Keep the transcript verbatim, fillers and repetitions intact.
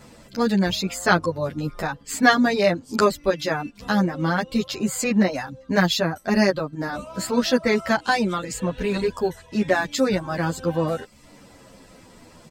od naših sagovornika. S nama je gospođa Ana Matić iz Sidneja, naša redovna slušateljka, a imali smo priliku i da čujemo razgovor